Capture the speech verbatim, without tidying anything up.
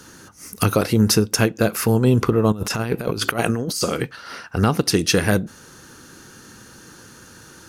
I got him to tape that for me and put it on a tape. That was great. And also, another teacher had